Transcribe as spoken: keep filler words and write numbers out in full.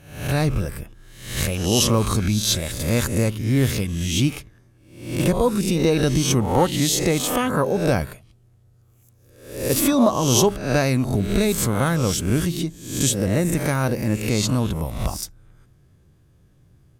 Begrijpelijke. Geen losloopgebied, slecht wegdek, hier geen muziek. Ik heb ook het idee dat dit soort bordjes steeds vaker opduiken. Het viel me alles op bij een compleet verwaarloosd bruggetje tussen de Lentekade en het Kees Notenboompad.